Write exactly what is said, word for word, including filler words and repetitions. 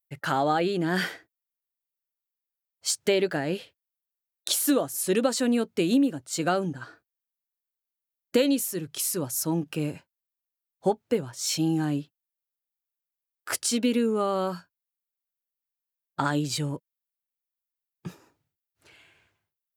かわいいな。知っているかい？キスはする場所によって意味が違うんだ。手にするキスは尊敬、ほっぺは親愛、唇は愛情。